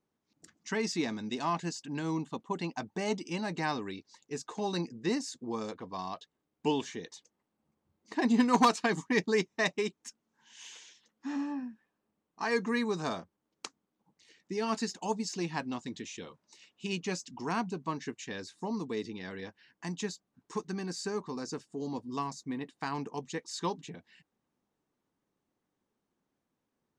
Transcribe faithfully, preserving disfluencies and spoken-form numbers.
Tracey Emin, the artist known for putting a bed in a gallery, is calling this work of art bullshit. And you know what I really hate? I agree with her. The artist obviously had nothing to show. He just grabbed a bunch of chairs from the waiting area and just put them in a circle as a form of last-minute found object sculpture.